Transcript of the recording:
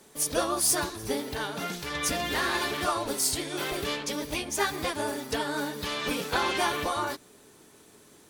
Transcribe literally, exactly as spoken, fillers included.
Let's blow something up. Tonight I'm going stupid, doing things I've never done. We all got one.